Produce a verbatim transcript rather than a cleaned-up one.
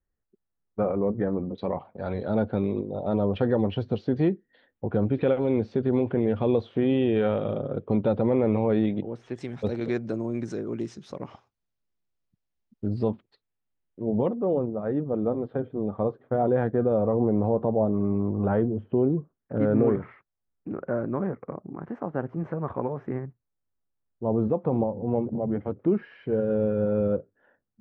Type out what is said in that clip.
لا الواد جامد بصراحة. يعني أنا كان أنا بشجع مانشستر سيتي، وكان في كلام إن السيتي ممكن يخلص فيه. آه، كنت أتمنى إن هو يجي. هو السيتي بس محتاجة جدا وينج زي اوليسي بصراحة. بالظبط. وبرضه من اللعيبة اللي أنا شايف إن خلاص كفاية عليها كده، رغم إن هو طبعا لعيب أسطوري. اكيد آه، نوير. نوير. آه نوير، اه مع تسعة وثلاثين سنة خلاص يعني. ما بالظبط، هم هم ما بيحطوش آه،